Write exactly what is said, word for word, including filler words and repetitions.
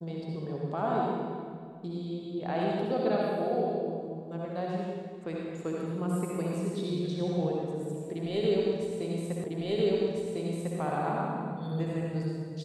do meu pai, e aí tudo agravou, na verdade foi, foi tudo uma sequência de, de horrores. Assim. Primeiro eu precisei me, primeiro eu precisei me separar, em dezembro